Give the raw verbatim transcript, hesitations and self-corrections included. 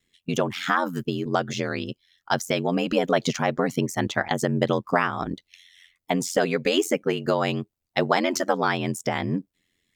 You don't have the luxury of saying, well, maybe I'd like to try a birthing center as a middle ground. And so you're basically going, I went into the lion's den.